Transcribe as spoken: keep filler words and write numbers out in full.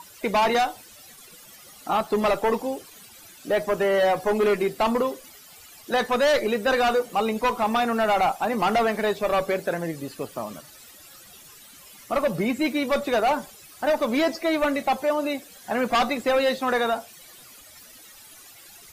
భార్య, తుమ్మల కొడుకు, లేకపోతే పొంగులేటి తమ్ముడు, లేకపోతే వీళ్ళిద్దరు కాదు మళ్ళీ ఇంకొక అమ్మాయిని ఉన్నాడా అని మండ వెంకటేశ్వరరావు పేరు తెర మీదకి తీసుకొస్తా ఉన్నారు. మరొక బీసీకి ఇవ్వచ్చు కదా అని ఒక విహెచ్కే ఇవ్వండి, తప్పేముంది అని మీ పార్టీకి సేవ చేసినోడే కదా.